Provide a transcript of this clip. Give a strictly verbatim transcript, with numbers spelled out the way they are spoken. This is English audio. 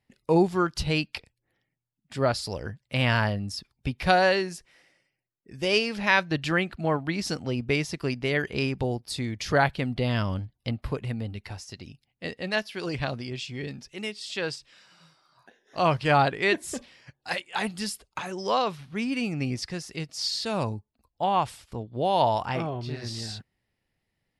overtake Dressler. And because they've had the drink more recently, basically they're able to track him down and put him into custody. And, and that's really how the issue ends. And it's just, oh God, it's, I, I just, I love reading these because it's so off the wall. I oh, just, man, yeah.